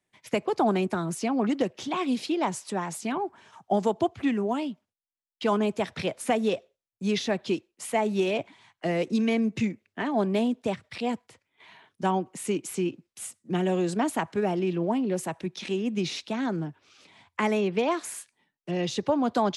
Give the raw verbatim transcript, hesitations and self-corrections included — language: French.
C'était quoi ton intention? Au lieu de clarifier la situation, on ne va pas plus loin. Puis on interprète. Ça y est, il est choqué. Ça y est, euh, il ne m'aime plus. Hein? On interprète. Donc, c'est, c'est, malheureusement, ça peut aller loin. Là, ça peut créer des chicanes. À l'inverse, euh, je ne sais pas, moi, ton